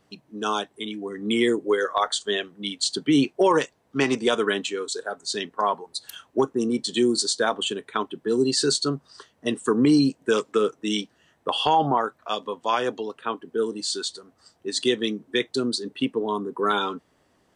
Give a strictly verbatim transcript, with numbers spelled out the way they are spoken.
not anywhere near where Oxfam needs to be, or many of the other N G Os that have the same problems. What they need to do is establish an accountability system. And for me, the, the, the, the hallmark of a viable accountability system is giving victims and people on the ground